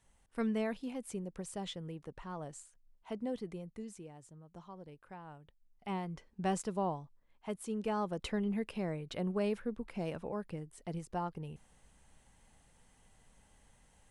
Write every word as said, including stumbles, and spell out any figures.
From there he had seen the procession leave the palace, had noted the enthusiasm of the holiday crowd, and, best of all, had seen Galva turn in her carriage and wave her bouquet of orchids at his balcony.